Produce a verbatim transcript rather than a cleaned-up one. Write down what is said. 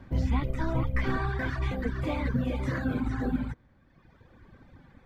J'attends encore le dernier train.